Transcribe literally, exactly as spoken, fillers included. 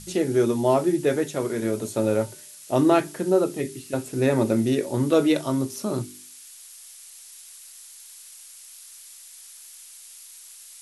çeviriyordu. Mavi bir deve çeviriyordu sanırım. Onun hakkında da pek bir şey hatırlayamadım. Bir, onu da bir anlatsana.